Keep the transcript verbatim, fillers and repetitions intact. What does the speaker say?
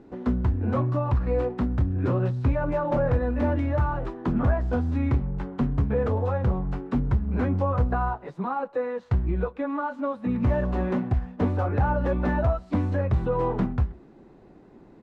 No coge, lo decía mi abuela, en realidad no es así. Pero bueno, no importa, es martes y lo que más nos divierte es hablar de pedos y sexo.